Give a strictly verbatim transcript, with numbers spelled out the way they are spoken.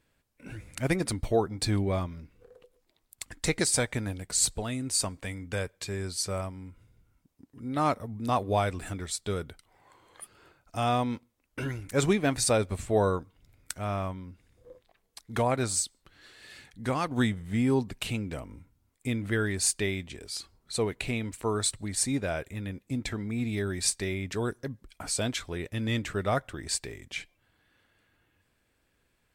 I think it's important to um, take a second and explain something that is um, not not widely understood. Um, as we've emphasized before, um, God is God revealed the kingdom in various stages. So it came first, we see that, in an intermediary stage, or essentially an introductory stage.